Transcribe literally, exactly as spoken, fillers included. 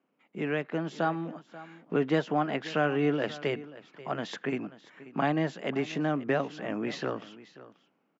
You reckon some will just want extra real estate on a screen, minus additional bells and whistles.